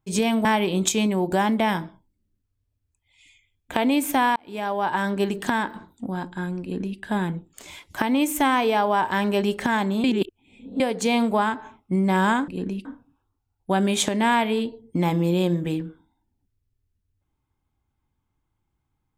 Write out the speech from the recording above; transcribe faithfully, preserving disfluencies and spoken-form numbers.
jengwa nchini Uganda. Kanisa ya Waanglikani Waanglikani Kanisa ya Waanglikani iliyojengwa na wamishonari na Mirembe.